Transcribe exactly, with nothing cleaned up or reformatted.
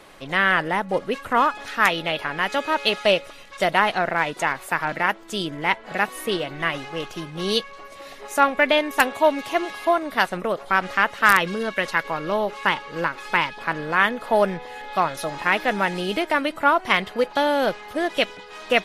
หน้าและบทวิเคราะห์ไทยในฐานะเจ้าภาพเอเปกจะได้อะไรจากสหรัฐจีนและรัสเซียในเวทีนี้ส่องประเด็นสังคมเข้มข้นค่ะสำรวจความท้าทายเมื่อประชากรโลกแตะหลัก แปดพัน ล้านคนก่อนส่งท้ายกันวันนี้ด้วยการวิเคราะห์แผน Twitter เพื่อเก็บเก็บ